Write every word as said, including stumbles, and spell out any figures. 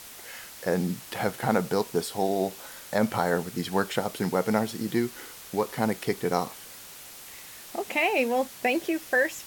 and have kind of built this whole empire with these workshops and webinars that you do. What kind of kicked it off? Okay, well, thank you first